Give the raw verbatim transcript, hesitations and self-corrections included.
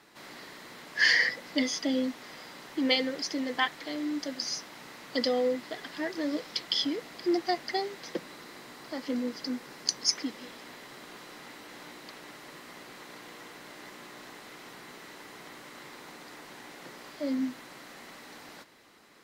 As the you may have noticed in the background there was a doll that apparently looked cute in the background. I've removed them. It's creepy. Um,